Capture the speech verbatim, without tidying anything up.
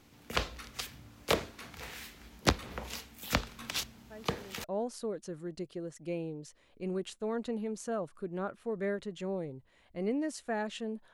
All sorts of ridiculous games, in which Thornton himself could not forbear to join, and in this fashion